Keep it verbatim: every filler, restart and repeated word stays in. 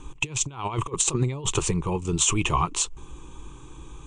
Just now I've got something else to think of than sweethearts.